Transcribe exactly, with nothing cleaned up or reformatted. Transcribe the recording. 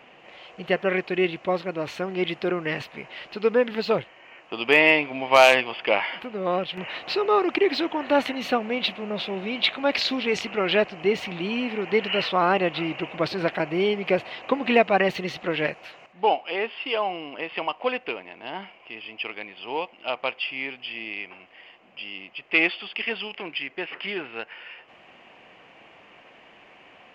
Interpretaria de Pós-Graduação e Editora Unesp. Tudo bem, professor? Tudo bem, como vai, Oscar? Tudo ótimo. Professor Mauro, eu queria que o senhor contasse inicialmente para o nosso ouvinte como é que surge esse projeto desse livro dentro da sua área de preocupações acadêmicas, como que ele aparece nesse projeto? Bom, esse é, um, esse é uma coletânea, né, que a gente organizou a partir de, de, de textos que resultam de pesquisa